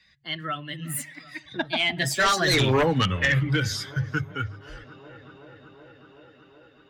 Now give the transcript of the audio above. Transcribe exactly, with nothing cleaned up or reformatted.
and Romans and astrology. Romanoid. And this.